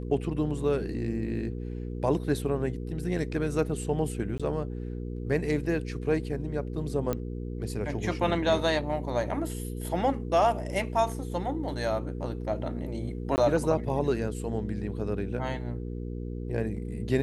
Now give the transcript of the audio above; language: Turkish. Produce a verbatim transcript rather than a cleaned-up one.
oturduğumuzda e, balık restoranına gittiğimizde genellikle ben zaten somon söylüyoruz ama ben evde çuprayı kendim yaptığım zaman mesela yani çok hoşuma çupranın gidiyor. Biraz daha yapımı kolay ama somon daha en pahalısı somon mu oluyor abi balıklardan? Yani biraz daha pahalı yani somon bildiğim kadarıyla. Aynen. Yani